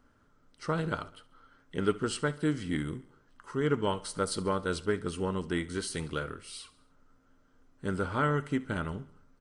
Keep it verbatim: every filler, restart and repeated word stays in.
Try it out. In the perspective view, create a box that's about as big as one of the existing letters. In the hierarchy panel,